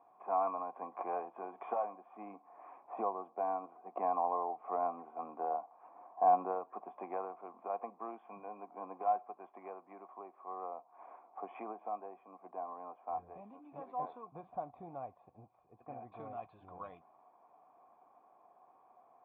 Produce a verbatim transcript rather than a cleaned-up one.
time, and I think uh, it's exciting to see see all those bands again, all our old friends, and uh, and uh, put this together. For, I think Bruce and, and, the, and the guys put this together beautifully for uh, for Sheila's Foundation, for Dan Marino's Foundation. And then you guys also this time two nights. It's, it's going to yeah, be two great. nights is great.